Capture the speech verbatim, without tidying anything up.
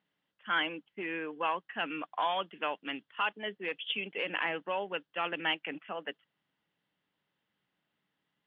time to welcome all development partners who have tuned in. I'll roll with Dollar Mac until the